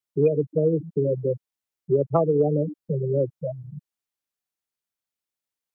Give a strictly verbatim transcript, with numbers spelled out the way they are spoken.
We had a place, we had, the, we had how to run it, and we had um,